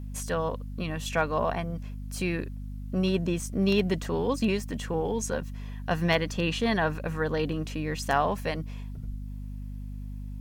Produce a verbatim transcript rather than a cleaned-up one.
still, you know, struggle and to need these need the tools, use the tools of of meditation, of, of relating to yourself, and